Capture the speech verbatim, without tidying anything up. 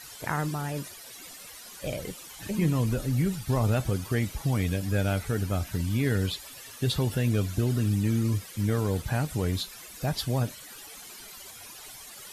our minds is. You know, the, you've brought up a great point that I've heard about for years. This whole thing of building new neural pathways, that's what